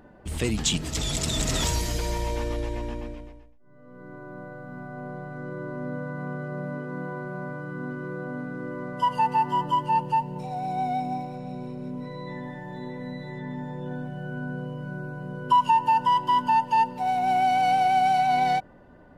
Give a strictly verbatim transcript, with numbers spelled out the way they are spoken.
Fericit.